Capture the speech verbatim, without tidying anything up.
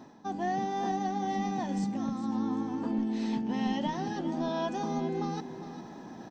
Father's gone, but I'm not on my